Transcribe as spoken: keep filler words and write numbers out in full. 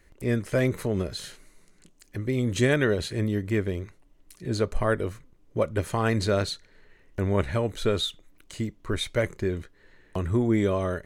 in thankfulness. And being generous in your giving is a part of what defines us and what helps us keep perspective on who we are